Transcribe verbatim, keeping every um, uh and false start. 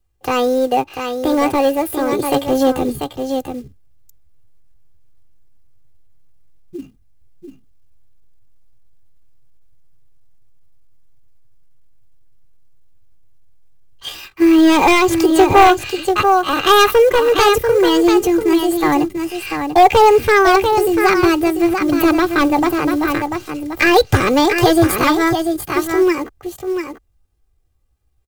Traída, traída. Tem atualização, tem atualização. Você acredita? Você acredita? Ai, eu, eu acho que, Ai, tipo, eu acho que, tipo, é essa única vontade de comer, a gente junto nessa história. nessa história. Eu querendo falar, eu querendo falar, desabafar, desabafar, desabafar. Aí tá, né, que a gente tava acostumado, acostumado.